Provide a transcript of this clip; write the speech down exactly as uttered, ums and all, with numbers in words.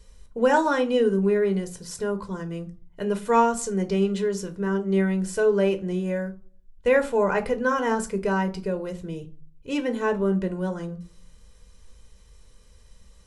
Well I knew the weariness of snow climbing, and the frosts and the dangers of mountaineering so late in the year. Therefore I could not ask a guide to go with me, even had one been willing.